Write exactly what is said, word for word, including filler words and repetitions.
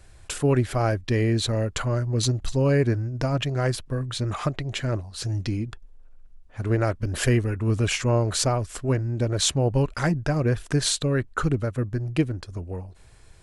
Forty-five days our time was employed in dodging icebergs and hunting channels, indeed. Had we not been favored with a strong south wind and a small boat, I doubt if this story could have ever been given to the world.